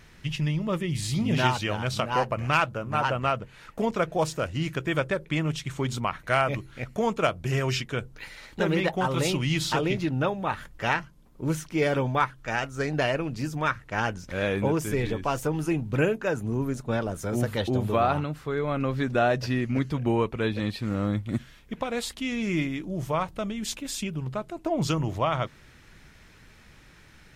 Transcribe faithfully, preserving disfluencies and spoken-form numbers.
A gente nenhuma vezinha, Gesiel, nessa nada, Copa, nada, nada, nada, nada. Contra a Costa Rica, teve até pênalti que foi desmarcado. Contra a Bélgica, também não, contra além, a Suíça. Além que... de não marcar, os que eram marcados ainda eram desmarcados. É, Ou seja, isso. passamos em brancas nuvens com relação a essa o, questão o do V A R. O V A R não foi uma novidade muito boa pra gente, não. Hein? E parece que o V A R tá meio esquecido, não tá? Estão usando o V A R...